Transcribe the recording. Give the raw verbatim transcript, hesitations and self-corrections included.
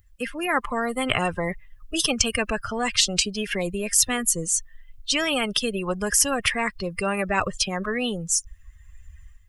If we are poorer than ever, we can take up a collection to defray the expenses. Julia and Kitty would look so attractive going about with tambourines.